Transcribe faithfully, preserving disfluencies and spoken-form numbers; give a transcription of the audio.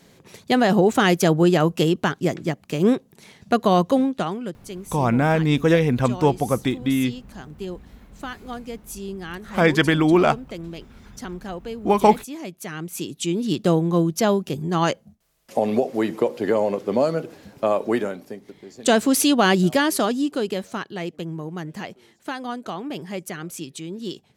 因為好快就會有幾百人入境。不過工黨律政ก่อนหน้านี้ก็ยังเห็นทำตัวปกติดีใครจะไปรู้ล่ะว่าเขา只係暫時轉移到澳洲境內。在富斯話：而家所依據嘅法例並冇問題，法案講明係暫時轉移，